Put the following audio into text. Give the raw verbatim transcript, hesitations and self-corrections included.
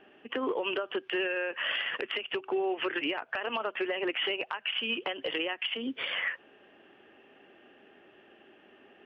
Omdat het, uh, het zegt ook over ja, karma, dat wil eigenlijk zeggen actie en reactie.